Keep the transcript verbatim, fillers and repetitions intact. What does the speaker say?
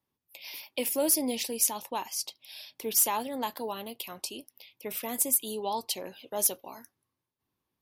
It flows initially southwest, through southern Lackawanna County, through Francis E. Walter Reservoir.